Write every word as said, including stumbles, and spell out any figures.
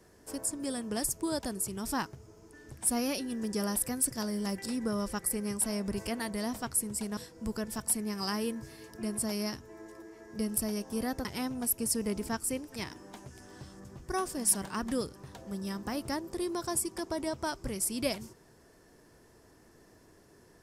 covid sembilan belas buatan Sinovac. Saya ingin menjelaskan sekali lagi bahwa vaksin yang saya berikan adalah vaksin Sinovac, bukan vaksin yang lain, dan saya dan saya kira M meski sudah divaksinnya. Profesor Abdul menyampaikan terima kasih kepada Pak Presiden